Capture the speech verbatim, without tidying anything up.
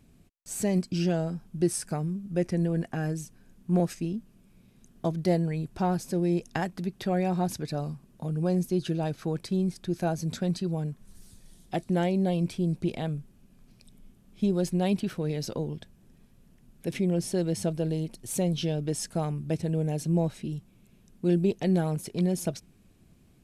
Saint Jean Biscombe, better known as Murphy, of Dennery, passed away at the Victoria Hospital on Wednesday, July fourteenth, two thousand twenty-one, at nine nineteen p m He was ninety-four years old. The funeral service of the late Saint Jean Biscombe, better known as Murphy, will be announced in a subsequent